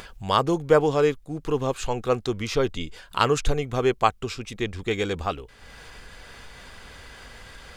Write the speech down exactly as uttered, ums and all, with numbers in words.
মাদক ব্যবহারের কুপ্রভাব সংক্রান্ত বিষয়টি আনুষ্ঠানিকভাবে পাঠ্যসূচিতে ঢুকে গেলে ভালো